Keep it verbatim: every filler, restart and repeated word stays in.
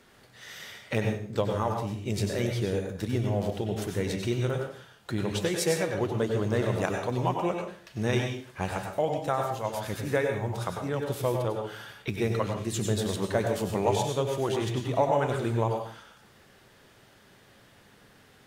En dan haalt hij in zijn eentje drie komma vijf ton op voor deze kinderen. Kun je nog steeds zeggen, dat wordt een beetje in Nederland, ja, dat kan niet makkelijk. Nee, hij gaat al die tafels af, geeft iedereen een hand, gaat met iedereen op de foto. Ik denk, als je dit soort mensen als we kijken, wat voor belastend het ook voor ze is, doet hij allemaal met een glimlach.